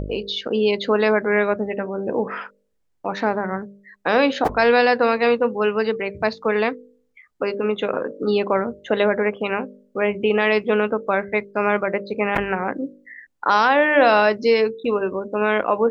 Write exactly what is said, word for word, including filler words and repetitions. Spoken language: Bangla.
এই ছো- ইয়ে ছোলে ভাটুরের কথা যেটা বললে, উফ, অসাধারণ। আমি ওই সকালবেলা তোমাকে আমি তো বলবো যে ব্রেকফাস্ট করলে ওই তুমি চ- ইয়ে করো, ছোলে ভাটুরে খেয়ে নাও। এবার ডিনারের জন্য তো পারফেক্ট তোমার বাটার চিকেন আর নান। আর আহ, যে কি বলবো, তোমার অবশ্যই